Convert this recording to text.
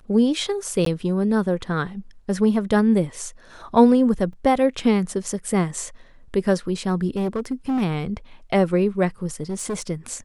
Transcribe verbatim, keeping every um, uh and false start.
We shall save you another time, as we have done this, only with a better chance of success, because we shall be able to command every requisite assistance.